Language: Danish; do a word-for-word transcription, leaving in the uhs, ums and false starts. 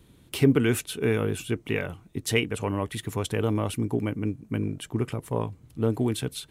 kæmpe løft, og jeg synes, det bliver et tab. Jeg tror nok, de skal få erstattet mig også som en god mand, men, men skulderklap for at lave en god indsats.